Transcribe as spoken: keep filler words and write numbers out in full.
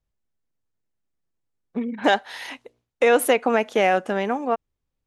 Eu sei como é que é, eu também não gosto.